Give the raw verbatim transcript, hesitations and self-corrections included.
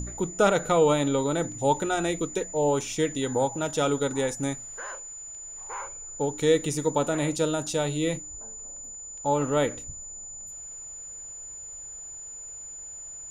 कुत्ता रखा हुआ है इन लोगों ने, भौंकना नहीं कुत्ते। ओह शिट, ये भौंकना चालू कर दिया इसने। ओके, किसी को पता नहीं चलना चाहिए। All right,